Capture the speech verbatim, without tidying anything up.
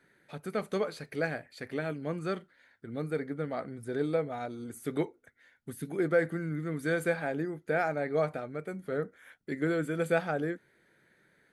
حطيتها في طبق، شكلها شكلها المنظر، المنظر الجبنه مع الموتزاريلا مع السجق، والسجق بقى يكون الجبنه الموتزاريلا سايحه عليه وبتاع، انا جوعت عامه فاهم. الجبنه الموتزاريلا سايحه عليه.